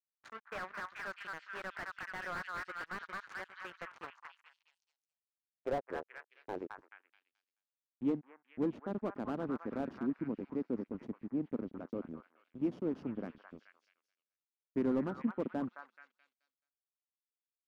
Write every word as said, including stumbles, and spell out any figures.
Ponte a un amigo financiero para quitarlo antes de tomar más clases de intención. Gracias, Alex. Bien, Wells Fargo acababa de cerrar su último decreto de consentimiento regulatorio, y eso es un gran hito. Pero lo más importante